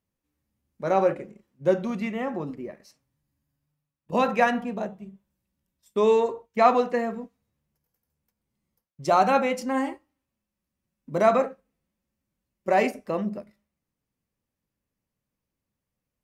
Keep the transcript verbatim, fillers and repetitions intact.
बराबर के नहीं? दद्दू जी ने बोल दिया ऐसा, बहुत ज्ञान की बात थी। तो क्या बोलते हैं वो, ज्यादा बेचना है बराबर, प्राइस कम कर।